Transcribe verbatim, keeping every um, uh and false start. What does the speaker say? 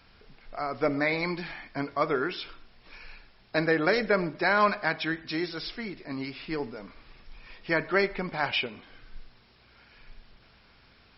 uh, the maimed, and others. And they laid them down at Jesus' feet, and he healed them. He had great compassion.